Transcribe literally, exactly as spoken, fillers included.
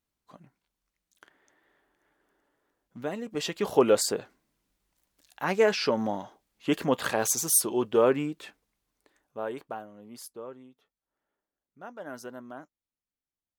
کنیم. ولی به شکل خلاصه اگر شما یک متخصص سئو دارید و یک برنامه‌نویس دارید، من به نظر من